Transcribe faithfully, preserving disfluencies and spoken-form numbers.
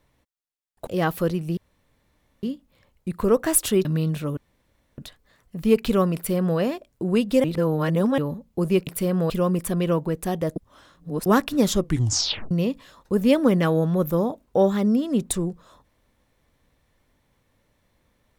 ya borithi ikũrũka straight main road thiĩ kilomita ĩmwe wĩingĩre wa Neuma ũthiĩ kilomita mĩrongo ĩtandatũ wakinya shopping ni ũthiĩ mwena wa ũmotho o hanini tu